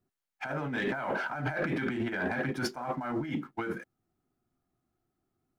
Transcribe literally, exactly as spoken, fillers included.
Hello, Nick. Oh, I'm happy to be here and happy to start my week with